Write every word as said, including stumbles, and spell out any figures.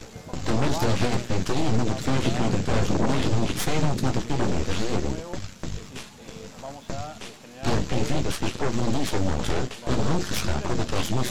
De hoofdweg van driehonderdveertig kilometer tweehonderdvijfentwintig kilometer rijden. De P V beschikbaar van dieselmotor en handgeschakelde transmissie.